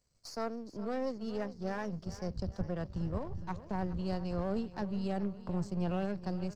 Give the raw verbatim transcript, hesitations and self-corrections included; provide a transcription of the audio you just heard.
Son nueve días ya en que se ha hecho este operativo. Hasta el día de hoy habían, como señaló la alcaldesa,